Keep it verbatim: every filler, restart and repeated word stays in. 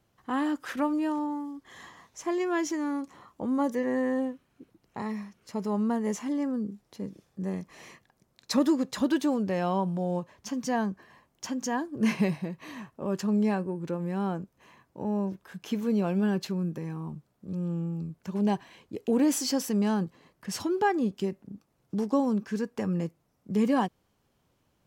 아, 그럼요. 살림하시는 엄마들, 아, 저도 엄마네 살림은, 제, 네. 저도, 그- 저도 좋은데요. 뭐, 찬장, 찬장? 네. 어, 정리하고 그러면, 어, 그 기분이 얼마나 좋은데요. 음, 더구나, 오래 쓰셨으면 그 선반이 이렇게 무거운 그릇 때문에 내려앉,